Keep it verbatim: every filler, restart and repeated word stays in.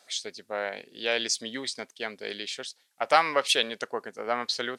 что типа я или смеюсь над кем-то, или еще что-то. А там вообще не такой контент, там абсолютно